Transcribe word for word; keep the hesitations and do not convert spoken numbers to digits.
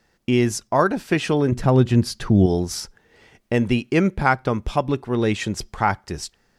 is artificial intelligence tools and the impact on public relations practice.